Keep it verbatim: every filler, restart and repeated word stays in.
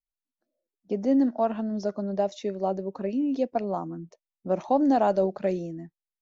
Єдиним органом законодавчої влади в Україні є парламент – Верховна Рада України.